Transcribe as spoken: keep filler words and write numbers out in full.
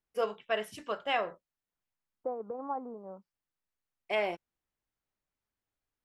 ovo que parece tipo hotel? Sei, bem molinho. É.